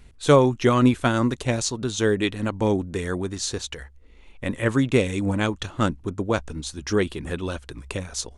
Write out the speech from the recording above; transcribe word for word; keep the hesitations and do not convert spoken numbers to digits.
So Johnny found the castle deserted and abode there with his sister, and every day went out to hunt with the weapons the Draken had left in the castle.